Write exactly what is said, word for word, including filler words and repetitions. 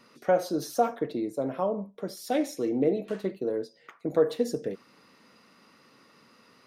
presses Socrates on how precisely many particulars can participate